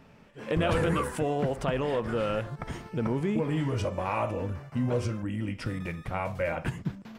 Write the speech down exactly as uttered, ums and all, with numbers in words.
And that would have been the full title of the the movie? Well, he was a model. He wasn't really trained in combat.